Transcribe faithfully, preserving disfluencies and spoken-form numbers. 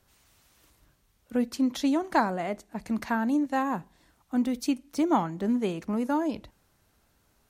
Rwyt ti'n trio'n galed ac yn canu'n dda, ond dwyt ti dim ond yn ddeg mlwydd oed.